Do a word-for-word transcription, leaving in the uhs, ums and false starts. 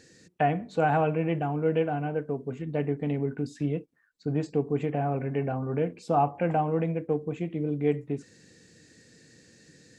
time. So I have already downloaded another topo sheet that you can able to see it. So this topo sheet I have already downloaded. So after downloading the topo sheet, you will get this.